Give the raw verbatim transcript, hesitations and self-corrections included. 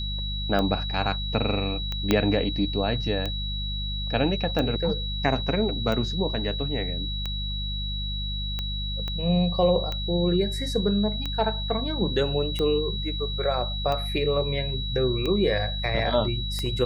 nambah karakter biar nggak itu-itu aja. Karena ini Captain Underpants karakternya baru semua kan jatuhnya kan. Hmm, kalau aku lihat sih sebenarnya karakternya udah muncul di beberapa film yang dulu ya, kayak uh-huh. di si